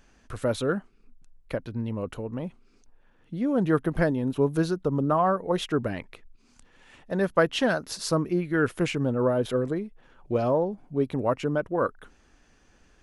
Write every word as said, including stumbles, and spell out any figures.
"Professor," Captain Nemo told me, "you and your companions will visit the Manar Oyster Bank. And if by chance some eager fisherman arrives early, well, we can watch him at work."